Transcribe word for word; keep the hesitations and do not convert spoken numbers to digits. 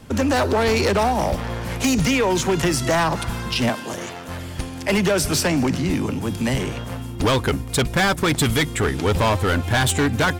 with him that way at all. He deals with his doubt gently. And he does the same with you and with me. Welcome to Pathway to Victory with author and pastor Doctor